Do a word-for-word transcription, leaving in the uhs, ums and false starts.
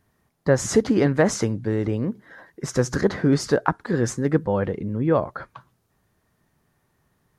Das City Investing Building ist das dritthöchste abgerissene Gebäude in New York.